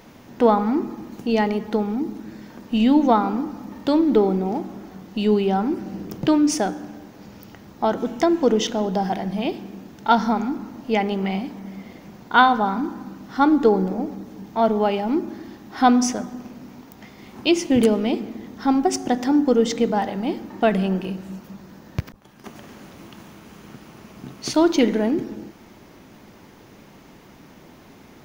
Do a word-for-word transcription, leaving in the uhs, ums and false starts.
त्वम यानी तुम, युवाम तुम दोनों, यूयम तुम सब। और उत्तम पुरुष का उदाहरण है अहम यानी मैं, आवाम हम दोनों और वयम हम सब। इस वीडियो में हम बस प्रथम पुरुष के बारे में पढ़ेंगे। So children,